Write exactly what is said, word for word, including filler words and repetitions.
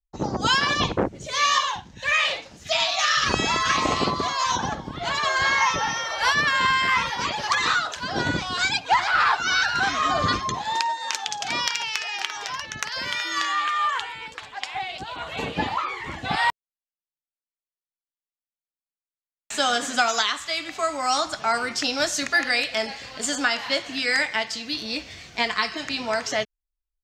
One, two, three, see ya! So this is our last day before Worlds. Our routine was super great, and this is my fifth year at G B E, and I couldn't be more excited.